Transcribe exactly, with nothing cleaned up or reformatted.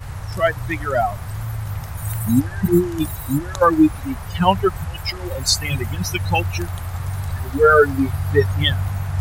try to figure out where, do we, where are we to be countercultural and stand against the culture, and where are we fit in.